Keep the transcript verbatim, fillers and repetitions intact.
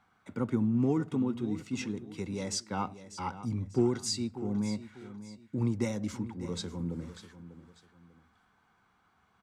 è proprio molto, molto difficile che riesca a imporsi come un'idea di futuro, secondo me.